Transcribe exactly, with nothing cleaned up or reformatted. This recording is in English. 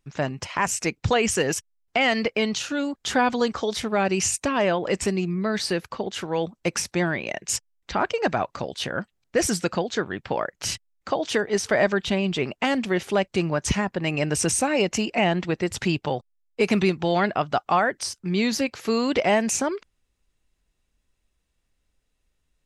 fantastic places. And in true traveling Culturati style, it's an immersive cultural experience. Talking about culture, this is the Culture Report. Culture is forever changing and reflecting what's happening in the society and with its people. It can be born of the arts, music, food, and some